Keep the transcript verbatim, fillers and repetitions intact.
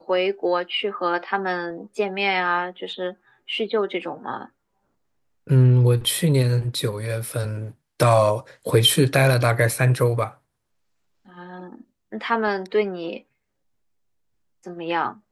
回国去和他们见面啊，就是叙旧这种吗？嗯，我去年九月份到回去待了大概三周吧。啊，那他们对你怎么样？